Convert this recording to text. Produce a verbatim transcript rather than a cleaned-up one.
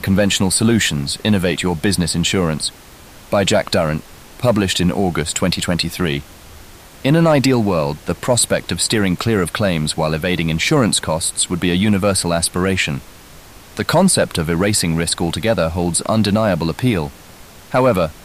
Conventional Solutions, Innovate Your Business Insurance, by Jack Durrant, published in August twenty twenty-three. In an ideal world, the prospect of steering clear of claims while evading insurance costs would be a universal aspiration. The concept of erasing risk altogether holds undeniable appeal. However,